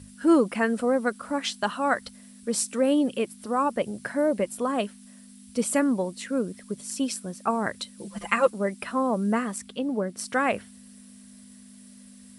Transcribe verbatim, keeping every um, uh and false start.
Who can forever crush the heart, restrain its throbbing, curb its life, dissemble truth with ceaseless art, with outward calm mask inward strife?